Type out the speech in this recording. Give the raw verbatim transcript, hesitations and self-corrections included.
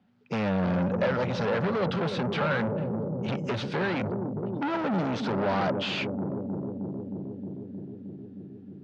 And like I said, every little twist and turn is very, you know when you used to watch